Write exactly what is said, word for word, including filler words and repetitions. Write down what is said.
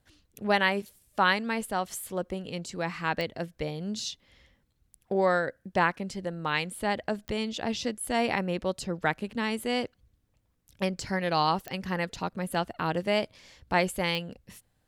when I find myself slipping into a habit of binge, or back into the mindset of binge, I should say, I'm able to recognize it and turn it off and kind of talk myself out of it by saying,